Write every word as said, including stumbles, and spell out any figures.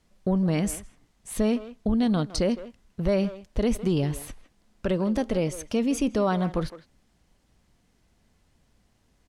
un mes, C, una noche, D, tres días. Pregunta tres. ¿Qué visitó Ana por